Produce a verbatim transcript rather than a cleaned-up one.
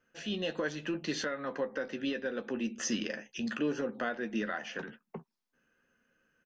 Alla fine quasi tutti saranno portati via dalla polizia, incluso il padre di Rachel.